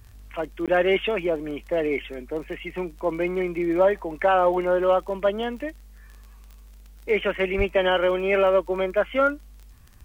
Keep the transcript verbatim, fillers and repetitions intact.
facturar ellos y administrar ellos. Entonces hice un convenio individual con cada uno de los acompañantes. Ellos se limitan a reunir la documentación,